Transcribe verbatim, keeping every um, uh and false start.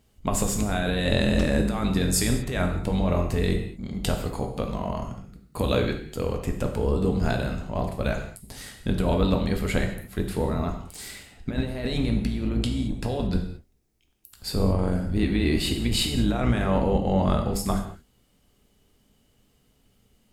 massa sån här eh, dungeon-synt igen på morgonen till kaffekoppen och kolla ut och titta på domherren och allt vad det är. Nu drar väl de ju för sig, flyttfåglarna. Men det här är ingen biologipodd. Så vi, vi, vi chillar med och, och, och snacka